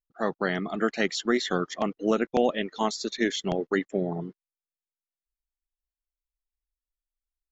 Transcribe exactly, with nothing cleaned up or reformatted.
program undertakes research on political and constitutional reform.